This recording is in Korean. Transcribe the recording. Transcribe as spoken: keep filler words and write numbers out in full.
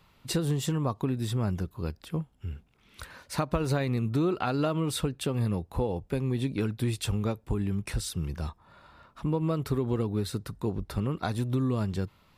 최순실은 막걸리 드시면 안 될 것 같죠? 음. 사팔사이 님, 늘 알람을 설정해놓고 백뮤직 열두 시 정각 볼륨 켰습니다. 한 번만 들어보라고 해서 듣고부터는 아주 눌러앉아